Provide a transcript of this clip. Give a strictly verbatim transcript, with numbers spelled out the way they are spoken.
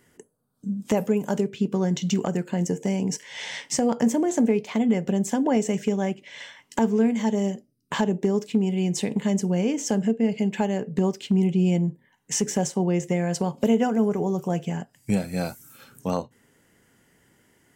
that bring other people in to do other kinds of things. So in some ways I'm very tentative, but in some ways I feel like I've learned how to how to build community in certain kinds of ways. So I'm hoping I can try to build community in successful ways there as well. But I don't know what it will look like yet. Yeah, yeah. Well,